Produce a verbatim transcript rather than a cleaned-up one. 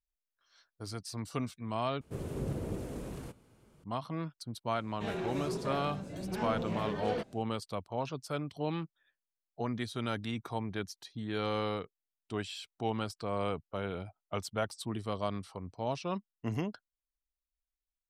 Das ist jetzt zum fünften Mal machen. Zum zweiten Mal mit Burmester, das zweite Mal auch Burmester Porsche Zentrum. Und die Synergie kommt jetzt hier durch Burmester bei, als Werkszulieferant von Porsche. Mhm.